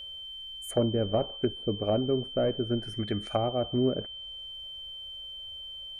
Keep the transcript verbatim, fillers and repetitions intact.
Von der Watt- bis zur Brandungsseite sind es mit dem Fahrrad nur etwa